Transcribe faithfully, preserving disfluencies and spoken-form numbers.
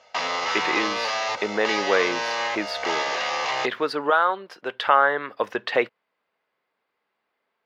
It is, in many ways, his story. It was around the time of the tape